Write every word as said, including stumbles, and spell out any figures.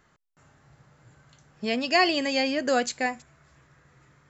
я не галина я ее дочка